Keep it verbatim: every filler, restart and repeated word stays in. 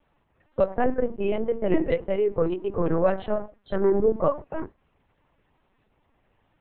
Gonzalo Incidente es el empresario y político uruguayo Yamandú Costa.